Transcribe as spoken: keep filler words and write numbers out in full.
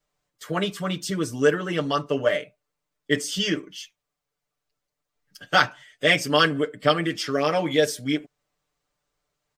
twenty twenty-two is literally a month away. It's huge. Thanks, Amon. Coming to Toronto. Yes, we